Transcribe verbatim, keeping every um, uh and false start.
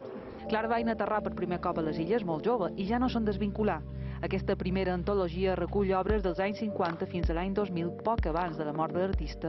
Clara va aterrar per primer cop a les illes molt jove i ja no se'n desvinculà. Aquesta primera antologia recull obres dels anys cinquanta fins a l'any dos mil, poc abans de la mort de l'artista.